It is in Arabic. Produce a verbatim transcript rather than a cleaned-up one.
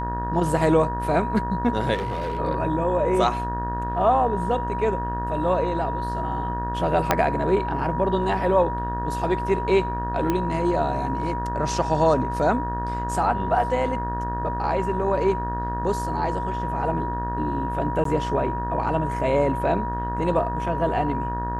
مزه حلوه، فاهم؟ ايوه ايوه اللي هو ايه، صح. اه بالظبط كده. فاللي هو ايه، لا بص انا شغال حاجه اجنبيه، انا عارف برضو انها حلوه، واصحابي كتير ايه قالوا لي ان هي يعني ايه رشحوها لي، فاهم؟ ساعات بقى تالت ببقى عايز اللي هو ايه، بص انا عايز اخش في عالم الفانتازيا شويه او عالم الخيال، فاهم؟ تاني بقى بشغل انمي،